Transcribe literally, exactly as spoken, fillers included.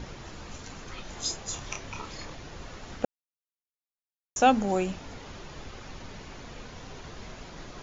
собой